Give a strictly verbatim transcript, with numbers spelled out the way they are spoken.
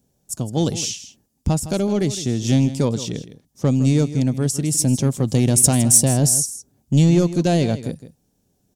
It's called Willish. Pascal Willish 准教授 from New York University Center for Data Science says, ニューヨーク大学